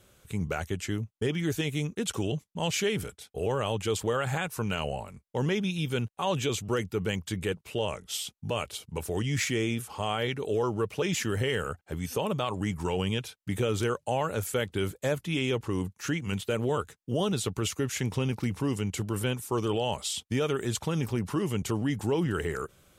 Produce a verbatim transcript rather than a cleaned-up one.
looking back at you. Maybe you're thinking, it's cool, I'll shave it, or I'll just wear a hat from now on, or maybe even, I'll just break the bank to get plugs. But before you shave, hide, or replace your hair, have you thought about regrowing it? Because there are effective F D A-approved treatments that work. One is a prescription clinically proven to prevent further loss. The other is clinically proven to regrow your hair.